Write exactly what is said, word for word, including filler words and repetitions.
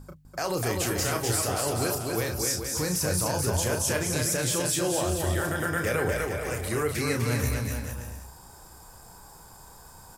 Elevate your travel style with Quince. Quince has all the jet-setting essentials you'll want for your getaway, like European linen,